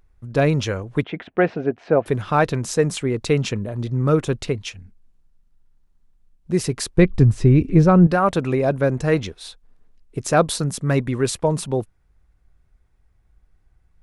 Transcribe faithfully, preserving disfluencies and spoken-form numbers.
of danger, which expresses itself in heightened sensory attention and in motor tension. This expectancy is undoubtedly advantageous. Its absence may be responsible